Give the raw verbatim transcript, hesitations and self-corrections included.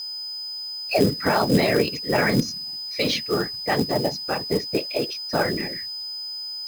En Proud Mary, Lawrence Fishburne canta las partes de Ike Turner.